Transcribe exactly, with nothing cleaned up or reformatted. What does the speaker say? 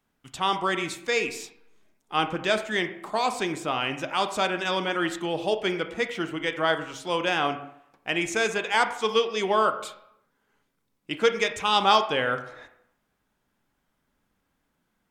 of Tom Brady's face on pedestrian crossing signs outside an elementary school, hoping the pictures would get drivers to slow down, and he says it absolutely worked. He couldn't get Tom out there.